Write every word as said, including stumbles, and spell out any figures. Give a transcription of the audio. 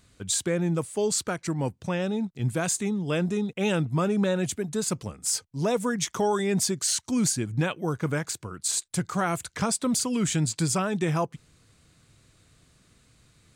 spanning the full spectrum of planning, investing, lending, and money management disciplines. Leverage Corient's exclusive network of experts to craft custom solutions designed to help